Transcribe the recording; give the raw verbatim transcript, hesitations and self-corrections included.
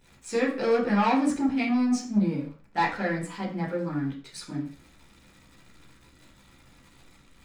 Sir Philip and all his companions knew that Clarence had never learned to swim.